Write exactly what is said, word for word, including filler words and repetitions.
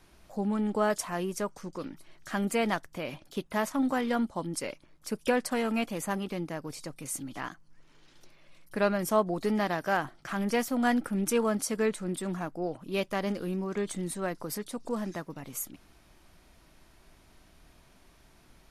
고문과 자의적 구금, 강제 낙태, 기타 성 관련 범죄, 즉결 처형의 대상이 된다고 지적했습니다. 그러면서 모든 나라가 강제 송환 금지 원칙을 존중하고 이에 따른 의무를 준수할 것을 촉구한다고 말했습니다.